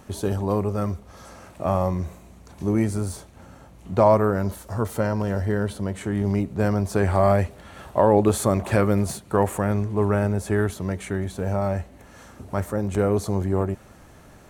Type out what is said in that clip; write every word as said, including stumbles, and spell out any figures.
You say hello to them. Um, Louise's daughter and her family are here, so make sure you meet them and say hi. Our oldest son Kevin's girlfriend Loren is here, so make sure you say hi. My friend Joe, some of you already